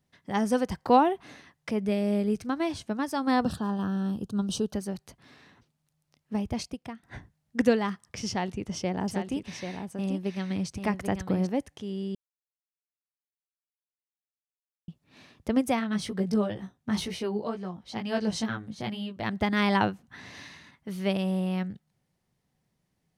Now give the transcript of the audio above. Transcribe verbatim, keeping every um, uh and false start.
לעזוב את הכל כדי להתממש. ומה זה אומר בכלל ההתממשות הזאת? והייתה שתיקה גדולה כששאלתי את השאלה הזאת, וגם שתיקה קצת כואבת, כי תמיד זה היה משהו גדול, משהו שהוא עוד לא, שאני עוד לא שם, שאני בהמתנה אליו. ו...